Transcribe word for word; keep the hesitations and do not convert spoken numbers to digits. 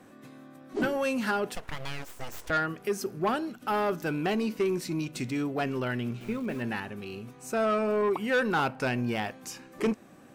Knowing how to pronounce this term is one of the many things you need to do when learning human anatomy, so you're not done yet. Con